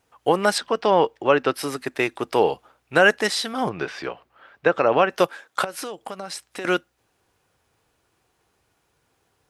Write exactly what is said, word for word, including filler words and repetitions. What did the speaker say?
同じことを割と続けていくと、慣れてしまうんですよ。だから割と数をこなしてる